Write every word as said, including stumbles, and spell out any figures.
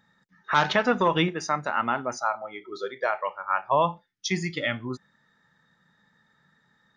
حرکت واقعی به سمت عمل و سرمایه‌گذاری در راه‌حل‌ها، چیزی که امروز